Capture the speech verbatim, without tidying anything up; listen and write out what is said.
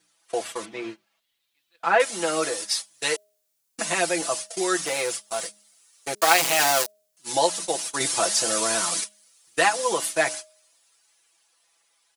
for me. I've noticed that having a poor day of putting, if I have multiple three putts in a round, that will affect